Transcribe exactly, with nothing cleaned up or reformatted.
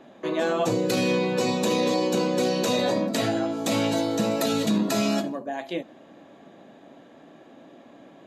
Out. And we're back in.